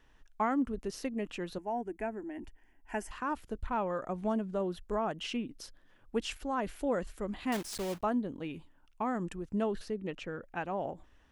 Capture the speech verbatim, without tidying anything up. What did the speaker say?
armed with the signatures of all the government, has half the power of one of those broad sheets, which fly forth from hence so abundantly, armed with no signature at all.